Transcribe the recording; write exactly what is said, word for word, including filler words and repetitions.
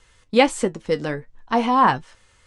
"Yes," said the fiddler, "I have."